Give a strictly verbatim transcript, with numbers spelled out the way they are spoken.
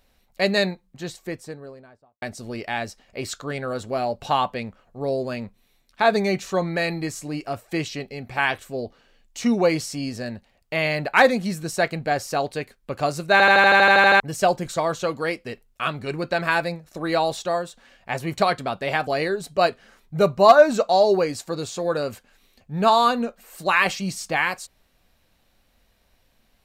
And then just fits in really nice offensively as a screener as well, popping, rolling, having a tremendously efficient, impactful two-way season. And I think he's the second best Celtic because of that. The Celtics are so great that I'm good with them having three All-Stars. As we've talked about, they have layers, but the buzz always for the sort of non-flashy stats